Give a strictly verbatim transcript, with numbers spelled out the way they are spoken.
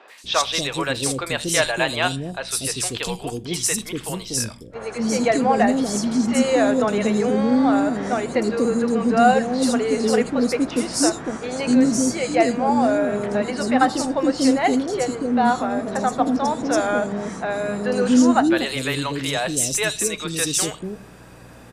chargé des relations commerciales à l'Alnia, association qui regroupe dix-sept mille fournisseurs. Il négocie également la visibilité dans les rayons, dans les têtes de, de gondole ou sur les, sur les prospectus. Il négocie également euh, les opérations promotionnelles qui tiennent une part euh, très importante euh, de nos jours. Valérie Veil-Lancry a assisté à ces négociations.